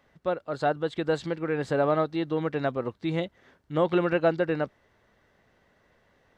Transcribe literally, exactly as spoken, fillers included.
पर और सात बज के दस मिनट को ट्रेनें से रवाना होती है, दो मिनट ट्रेन पर रुकती हैं। नौ किलोमीटर का अंतर ट्रेन